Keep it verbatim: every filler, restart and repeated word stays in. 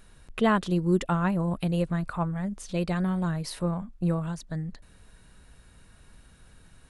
Gladly would I or any of my comrades lay down our lives for your husband.